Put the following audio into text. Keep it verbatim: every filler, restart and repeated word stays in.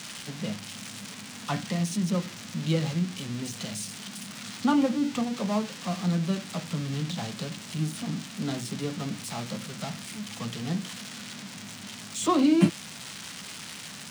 Okay, a test is of we are having English test. Now let me talk about uh, another a prominent writer. He is from Nigeria, from South Africa continent. So he